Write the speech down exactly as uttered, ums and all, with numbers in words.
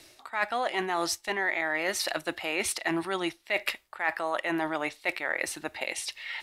Crackle in those thinner areas of the paste and really thick crackle in the really thick areas of the paste.